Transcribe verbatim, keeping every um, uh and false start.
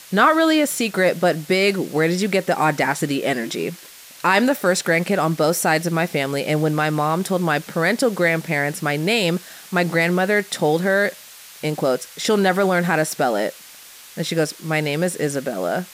Not really a secret, but big, where did you get the audacity energy? I'm the first grandkid on both sides of my family, and when my mom told my parental grandparents my name, my grandmother told her, in quotes, she'll never learn how to spell it. And she goes, my name is Isabella.